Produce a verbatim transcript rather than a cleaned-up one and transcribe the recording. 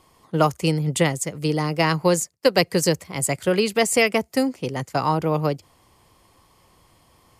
latin jazz világához. Többek között ezekről is beszélgettünk, illetve arról, hogy